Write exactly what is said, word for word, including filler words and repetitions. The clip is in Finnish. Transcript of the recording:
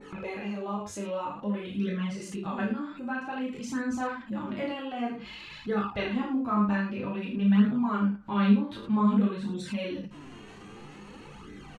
Perheen lapsilla oli ilmeisesti aina hyvät välit isänsä ja on edelleen. Ja perheen mukaan bändi oli nimenomaan ainut mahdollisuus heille.